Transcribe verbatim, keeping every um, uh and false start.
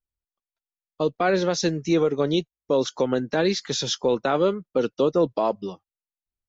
El pare es va sentir avergonyit pels comentaris que s'escoltaven per tot el poble.